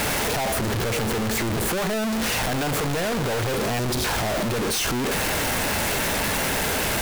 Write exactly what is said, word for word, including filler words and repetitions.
cap for the compression fitting through beforehand, and then from there, go ahead and uh, get it screwed